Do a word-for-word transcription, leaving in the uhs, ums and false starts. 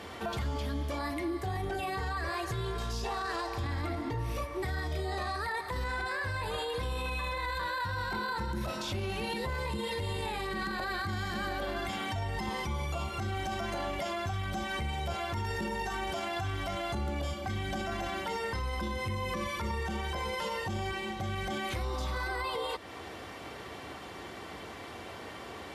长长短短呀一下看，那个来了，迟来了。